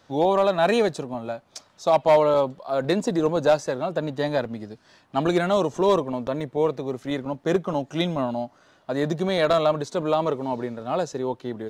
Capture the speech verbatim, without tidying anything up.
ஓவராலாக நிறைய வச்சுருக்கோம்ல. ஸோ அப்போ அவ்வளோ டென்சிட்டி ரொம்ப ஜாஸ்தியாக இருக்கனால தண்ணி தேங்க ஆரம்பிக்குது. நம்மளுக்கு என்னென்னா ஒரு ஃப்ளோ இருக்கணும், தண்ணி போகிறதுக்கு ஒரு ஃப்ரீ இருக்கணும், பெருக்கணும், க்ளீன் பண்ணணும், அது எதுக்குமே இடம் இல்லாமல் டிஸ்டர்ப் இல்லாமல் இருக்கணும் அப்படின்றனால சரி ஓகே இப்படி